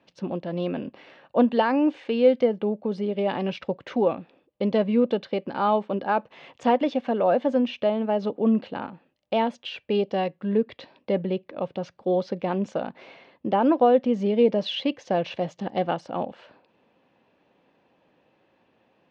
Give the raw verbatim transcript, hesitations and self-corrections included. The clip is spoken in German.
zum Unternehmen. Und lang fehlt der Doku-Serie eine Struktur. Interviewte treten auf und ab, zeitliche Verläufe sind stellenweise unklar. Erst später glückt der Blick auf das große Ganze. Dann rollt die Serie das Schicksal Schwester Evers auf.